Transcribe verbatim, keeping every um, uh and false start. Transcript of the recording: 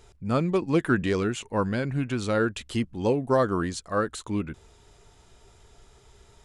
None but liquor dealers or men who desire to keep low groggeries are excluded.